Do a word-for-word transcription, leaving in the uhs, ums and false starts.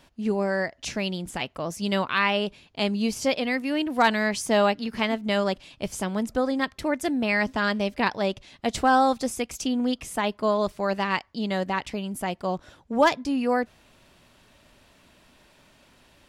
your training cycles. You know, I am used to interviewing runners, so I, you kind of know, like, if someone's building up towards a marathon, they've got like a twelve to sixteen week cycle for that, you know, that training cycle. What do your